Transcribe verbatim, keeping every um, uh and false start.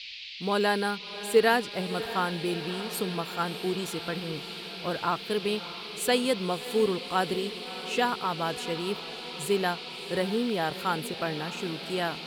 مولانا سراج احمد خان بیلوی ثم خانپوری سے پڑھیں اور آخر میں سید مغفور القادری شاہ آباد شریف ضلع رحیم یار خان سے پڑھنا شروع کیا ۔